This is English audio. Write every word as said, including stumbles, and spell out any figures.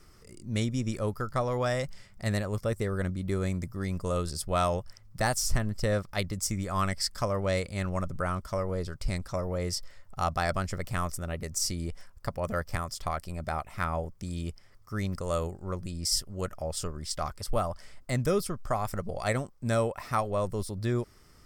maybe the ochre colorway, and then it looked like they were going to be doing the green glows as well. That's tentative. I did see the onyx colorway and one of the brown colorways or tan colorways uh, by a bunch of accounts, and then I did see a couple other accounts talking about how the green glow release would also restock as well. And those were profitable. I don't know how well those will do.